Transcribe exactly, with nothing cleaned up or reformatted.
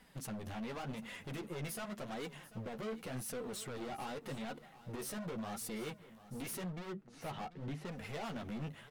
සංවිධානය වන්නේ. ඉතින් ඒ නිසාම තමයි බබල් කැන්සර් ඕස්ට්‍රේලියා ආයතනයත් දෙසැම්බර් මාසයේ ඩිසෙම්බර් සහ ඩිසෙම්බර් නමින්